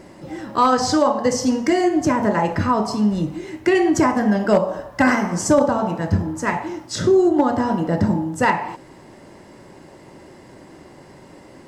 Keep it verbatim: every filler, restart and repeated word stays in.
哦，使我们的心更加的来靠近你，更加的能够感受到你的同在，触摸到你的同在。